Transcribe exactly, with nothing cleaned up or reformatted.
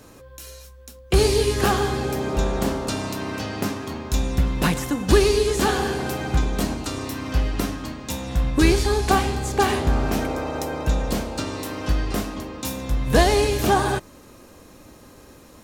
Eagle bites the weasel, weasel bites back. They fly.